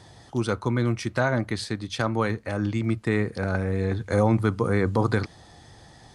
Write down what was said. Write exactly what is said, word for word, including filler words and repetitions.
Scusa, come non citare, anche se diciamo è, è al limite, eh, è on the bo- è border